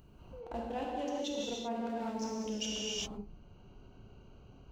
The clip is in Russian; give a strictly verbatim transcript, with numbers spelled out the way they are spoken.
Отправь весточку пропали каналы с мудрым шкафом.